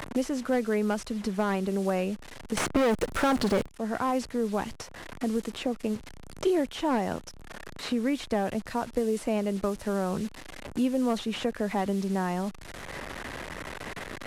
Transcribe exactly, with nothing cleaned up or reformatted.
Missus Greggory must have divined, in a way, the spirit that prompted it, for her eyes grew wet, and with a choking, "Dear child," she reached out and caught Billy's hand in both her own, even while she shook her head in denial.